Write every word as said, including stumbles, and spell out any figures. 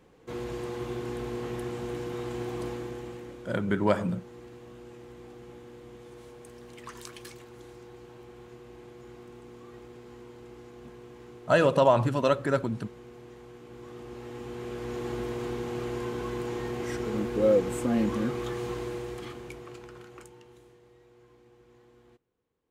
آه، بالوحدة. ايوه طبعا، في فترات كده كنت. Just gonna grab the frame here.